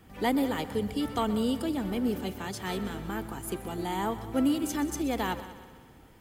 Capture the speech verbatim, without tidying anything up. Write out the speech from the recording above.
และในหลายพื้นที่ตอนนี้ก็ยังไม่มีไฟฟ้าใช้มามากกว่าสิบวันแล้ววันนี้ดิฉันชยดา